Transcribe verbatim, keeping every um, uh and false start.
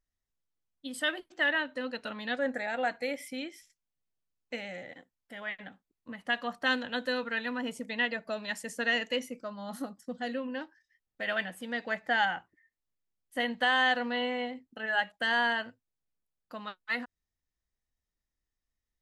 Y yo, viste, ahora tengo que terminar de entregar la tesis, eh, que bueno, me está costando, no tengo problemas disciplinarios con mi asesora de tesis como tus alumnos, pero bueno, sí me cuesta sentarme, redactar, como es